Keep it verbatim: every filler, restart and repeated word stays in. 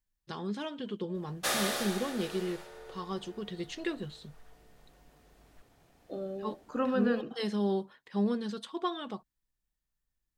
나온 사람들도 너무 많다. 약간 이런 얘기를 봐가지고 되게 충격이었어. 병, 어, 그러면은, 병원에서, 병원에서 처방을 받고